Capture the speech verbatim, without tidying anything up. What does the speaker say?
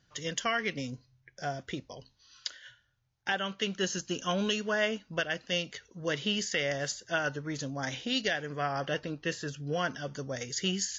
in targeting uh, people. I don't think this is the only way, but I think what he says, uh, the reason why he got involved, I think this is one of the ways. He's